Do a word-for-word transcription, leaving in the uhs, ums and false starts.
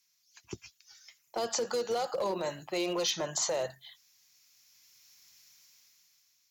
"That's a good luck omen," the Englishman said.